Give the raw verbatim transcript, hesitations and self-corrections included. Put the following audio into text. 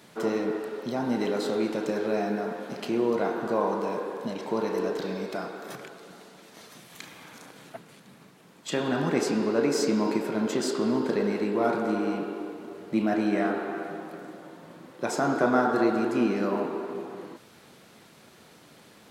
Gli anni della sua vita terrena e che ora gode nel cuore della Trinità. C'è un amore singolarissimo che Francesco nutre nei riguardi di Maria, la Santa Madre di Dio,